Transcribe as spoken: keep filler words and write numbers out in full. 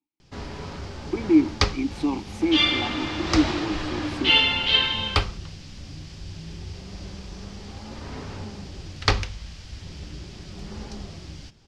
Quindi il sorsetto, la bottiglia col sorsetto.